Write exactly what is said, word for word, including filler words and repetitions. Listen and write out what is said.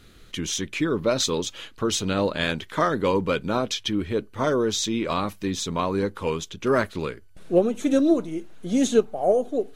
to secure vessels, personnel, and cargo, but not to hit piracy off the Somalia coast directly. 我们去的目的一是保护